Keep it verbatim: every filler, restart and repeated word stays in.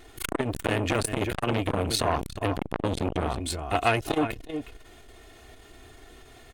than just the economy going soft and people losing jobs. I think